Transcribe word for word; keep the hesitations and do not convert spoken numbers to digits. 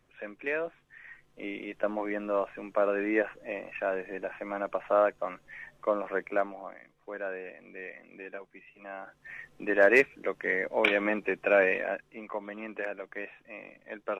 empleados y, y estamos viendo hace un par de días, eh, ya desde la semana pasada, con, con los reclamos eh, fuera de, de, de la oficina del AREF, lo que obviamente trae a, inconvenientes a lo que es eh, el personal.